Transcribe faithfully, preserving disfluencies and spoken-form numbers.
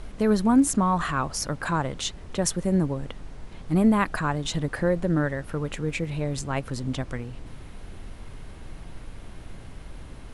There was one small house or cottage just within the wood, and in that cottage had occurred the murder for which Richard Hare's life was in jeopardy.